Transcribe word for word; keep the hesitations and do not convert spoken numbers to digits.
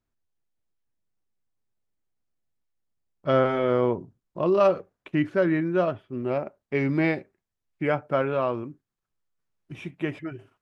Ee, Valla keyifler yerinde aslında. Evime siyah perde aldım. Işık geçme.